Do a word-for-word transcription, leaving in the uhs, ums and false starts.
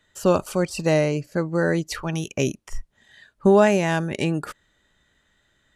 Thought for today, February twenty-eighth. Who I am in